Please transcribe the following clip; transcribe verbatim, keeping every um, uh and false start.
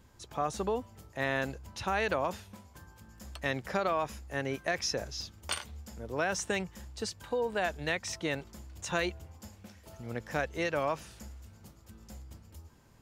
as possible and tie it off and cut off any excess. Now the last thing, just pull that neck skin tight. You want to cut it off.